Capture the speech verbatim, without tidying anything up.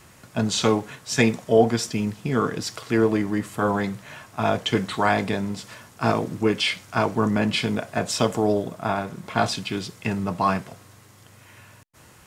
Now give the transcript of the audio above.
And so Saint Augustine here is clearly referring uh, to dragons, uh, which uh, were mentioned at several uh, passages in the Bible.